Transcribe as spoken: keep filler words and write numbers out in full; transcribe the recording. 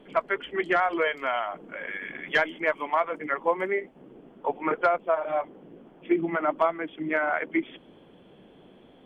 θα παίξουμε για άλλο ένα, ε, για άλλη μια εβδομάδα την ερχόμενη, όπου μετά θα φύγουμε να πάμε σε μια επίσης